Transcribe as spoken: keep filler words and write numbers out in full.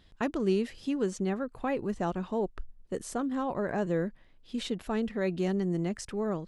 I believe he was never quite without a hope that somehow or other he should find her again in the next world.